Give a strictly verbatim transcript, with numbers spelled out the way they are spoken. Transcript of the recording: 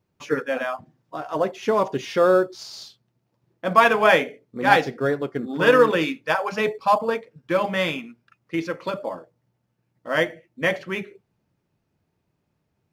shirt that out. I like to show off the shirts. And by the way, I mean, guys, that's a great looking print. Literally, that was a public domain piece of clip art. All right. Next week,